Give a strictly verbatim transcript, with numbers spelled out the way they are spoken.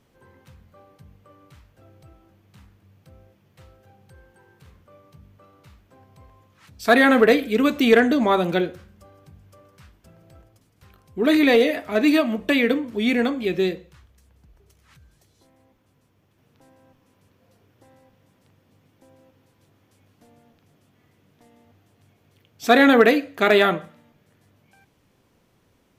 சரியான விடை இருபத்தி இரண்டு மாதங்கள். உலகிலேயே அதிக முட்டையிடும் உயிரினம் எது? சரியான விடை கரையான்.